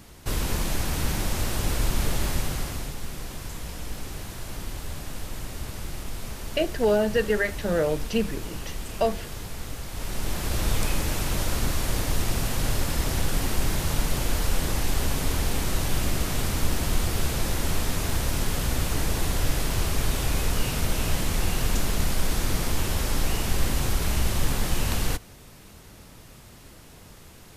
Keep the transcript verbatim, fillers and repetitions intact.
It was the directorial debut of